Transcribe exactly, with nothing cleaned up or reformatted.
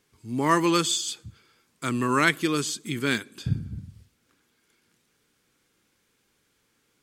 marvelous and miraculous event.